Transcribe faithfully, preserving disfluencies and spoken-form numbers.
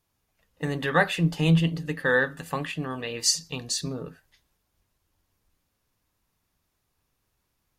In the direction tangent to the curve, the function remains smooth.